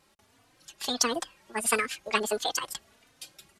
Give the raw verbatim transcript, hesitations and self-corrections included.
Fairchild was the son of Grandison Fairchild.